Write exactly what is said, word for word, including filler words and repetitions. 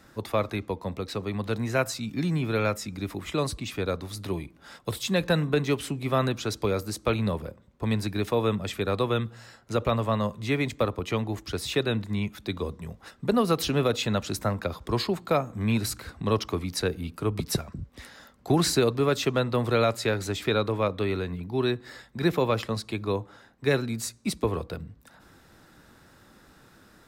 otwartej po kompleksowej modernizacji linii w relacji Gryfów Śląski, Świeradów-Zdrój. Odcinek ten będzie obsługiwany przez pojazdy spalinowe. Pomiędzy Gryfowem a Świeradowem zaplanowano dziewięć par pociągów przez siedem dni w tygodniu. Będą zatrzymywać się na przystankach Proszówka, Mirsk, Mroczkowice i Krobica. Kursy odbywać się będą w relacjach ze Świeradowa do Jeleniej Góry, Gryfowa Śląskiego, Gerlitz i z powrotem.